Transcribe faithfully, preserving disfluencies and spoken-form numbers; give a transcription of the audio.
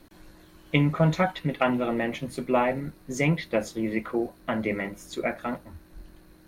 In Kontakt mit anderen Menschen zu bleiben, senkt das Risiko, an Demenz zu erkranken.